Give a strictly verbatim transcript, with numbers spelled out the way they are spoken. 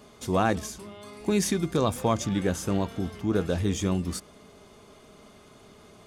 Soares, conhecido pela forte ligação à cultura da região do